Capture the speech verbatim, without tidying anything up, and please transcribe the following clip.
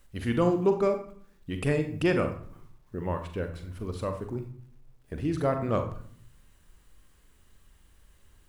If you don't look up, you can't get up, remarks Jackson philosophically, and he's gotten up.